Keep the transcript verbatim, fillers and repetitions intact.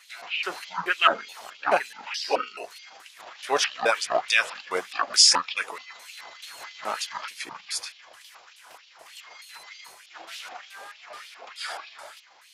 Good luck. Fortunately, that was death liquid. It was sunk liquid. Not confused.